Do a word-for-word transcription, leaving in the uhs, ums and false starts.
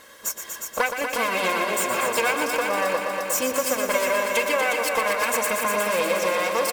Cuatro quevians, llevamos como cinco sombreros. Yo llevaba los coronas, esta fue una de ellas, llevaba dos